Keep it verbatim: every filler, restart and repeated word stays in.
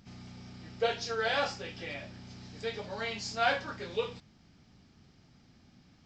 You bet your ass they can. You think a Marine sniper can look